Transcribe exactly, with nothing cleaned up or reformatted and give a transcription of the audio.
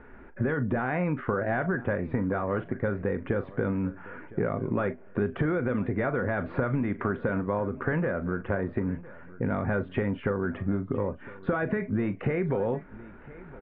They're dying for advertising dollars because they've just been, you know, like the two of them together have seventy percent of all the print advertising, you know, has changed over to Google. So I think the cable